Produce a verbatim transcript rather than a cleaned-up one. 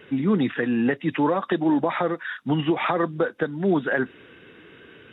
اليونيفيل التي تراقب البحر منذ حرب تموز